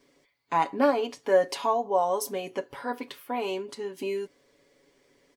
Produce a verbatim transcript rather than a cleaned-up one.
At night, the tall walls made the perfect frame to view